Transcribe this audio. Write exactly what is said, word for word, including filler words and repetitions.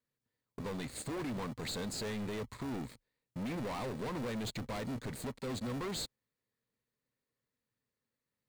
with only forty-one percent saying they approve. Meanwhile, one way Mister Biden could flip those numbers